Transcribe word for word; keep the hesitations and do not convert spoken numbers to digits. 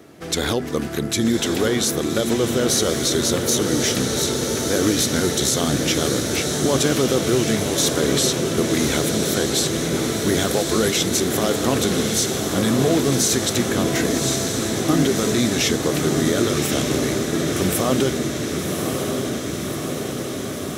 to help them continue to raise the level of their services and solutions. There is no design challenge, whatever the building or space, that we haven't faced. We have operations in five continents and in more than sixty countries, under the leadership of the Riello family, from founder